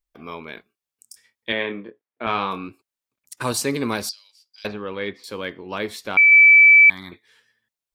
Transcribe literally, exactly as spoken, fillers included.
moment. And um, I was thinking to myself as it relates to like lifestyle and